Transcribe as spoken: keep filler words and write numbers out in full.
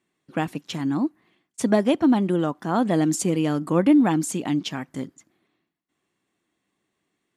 Graphic Channel sebagai pemandu lokal dalam serial Gordon Ramsay Uncharted.